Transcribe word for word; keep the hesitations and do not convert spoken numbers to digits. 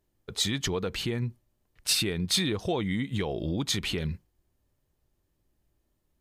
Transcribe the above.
执着的偏，浅智或于有无之偏。